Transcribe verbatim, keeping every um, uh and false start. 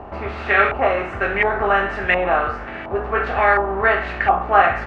to showcase the Muir Glen tomatoes, with which are rich, complex